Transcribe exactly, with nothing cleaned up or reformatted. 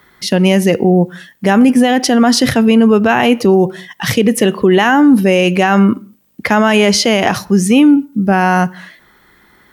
השוני הזה הוא גם נגזרת של מה שחווינו בבית, הוא אחיד אצל כולם, וגם כמה יש אחוזים